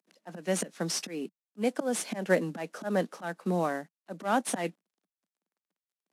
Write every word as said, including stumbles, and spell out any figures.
of A Visit from Street, Nicholas, handwritten by Clement Clark Moore, a broadside